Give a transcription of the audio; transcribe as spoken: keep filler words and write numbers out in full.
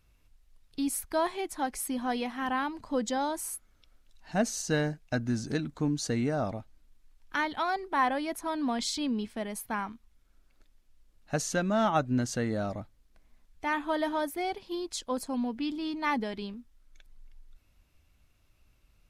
ایستگاه تاکسی های حرم کجاست؟ هسه ادز لكم سیاره. الان برایتان ماشین میفرستم. هسه ما عدنا سیاره. در حال حاضر هیچ اتومبیلی نداریم.